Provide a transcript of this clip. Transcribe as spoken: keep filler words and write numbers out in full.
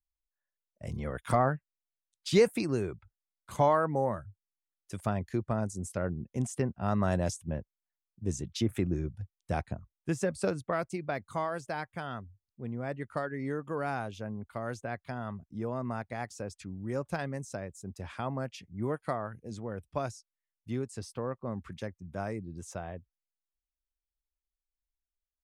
and your car. Jiffy Lube, car more. To find coupons and start an instant online estimate, visit jiffy lube dot com. This episode is brought to you by cars dot com. When you add your car to your garage on cars dot com, you'll unlock access to real-time insights into how much your car is worth. Plus, view its historical and projected value to decide